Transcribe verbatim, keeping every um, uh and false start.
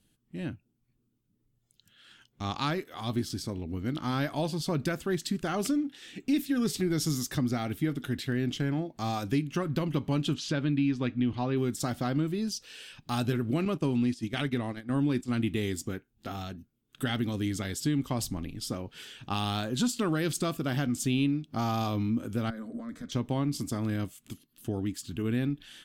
Yeah. Uh, I obviously saw Little Women. I also saw Death Race two thousand. If you're listening to this as this comes out, if you have the Criterion channel, uh, they dr- dumped a bunch of seventies like new Hollywood sci-fi movies uh, that are one month only, so you got to get on it. Normally it's ninety days, but uh, grabbing all these, I assume, costs money. So uh, it's just an array of stuff that I hadn't seen um, that I don't want to catch up on since I only have the four weeks to do it in.